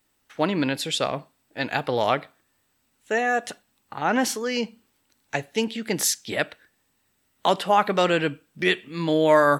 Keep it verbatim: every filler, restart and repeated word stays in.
twenty minutes or so, an epilogue, that, honestly, I think you can skip. I'll talk about it a bit more